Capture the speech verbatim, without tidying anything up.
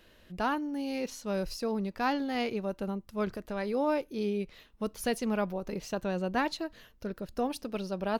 данные, свое все уникальное, и вот оно только твое, и вот с этим и работай. Вся твоя задача только в том, чтобы разобраться